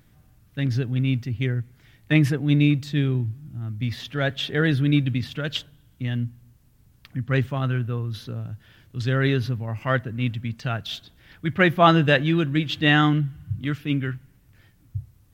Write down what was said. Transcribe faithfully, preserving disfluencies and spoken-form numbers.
things that we need to hear, things that we need to uh, be stretched, areas we need to be stretched in. We pray, Father, those uh, those areas of our heart that need to be touched. We pray, Father, that you would reach down your finger